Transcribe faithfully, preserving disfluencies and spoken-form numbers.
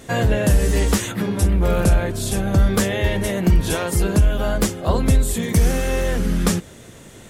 Мұның бар айтшы менен жасырған ал мен сүйген